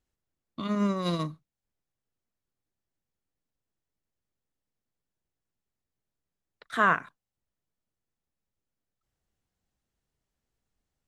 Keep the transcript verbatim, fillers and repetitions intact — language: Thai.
อืมค่ะ